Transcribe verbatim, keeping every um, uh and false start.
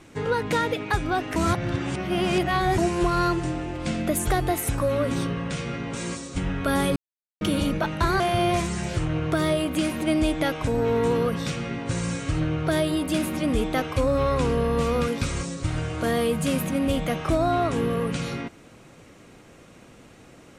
Блокады адвокат, умам, тоска тоской, по лике и по а, по единственный такой, по единственный такой, по единственный такой.